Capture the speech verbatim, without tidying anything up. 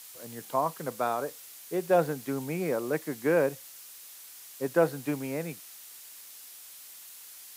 and you're talking about it, it doesn't do me a lick of good. It doesn't do me any